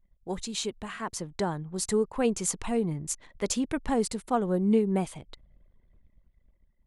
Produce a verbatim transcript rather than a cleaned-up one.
What he should perhaps have done was to acquaint his opponents that he proposed to follow a new method.